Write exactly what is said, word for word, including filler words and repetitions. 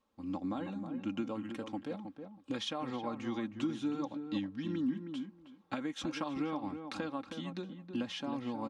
en normal de deux virgule quatre ampères. La charge aura duré deux heures et huit minutes. Avec son chargeur très rapide, la charge aura